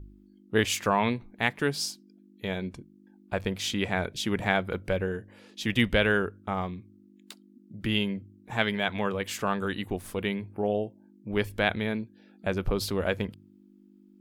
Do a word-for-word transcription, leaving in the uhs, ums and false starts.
very strong actress, and I think she had she would have a better she would do better um, being having that more like stronger equal footing role with Batman, as opposed to where I think